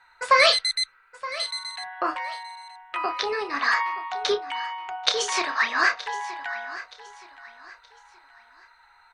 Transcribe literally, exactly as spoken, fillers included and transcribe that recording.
さい。お、起きないなら、き、キスするわよ。